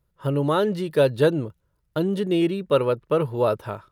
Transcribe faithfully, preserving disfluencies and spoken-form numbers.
हनुमान जी का जन्म अंजनेरी पर्वत पर हुआ था।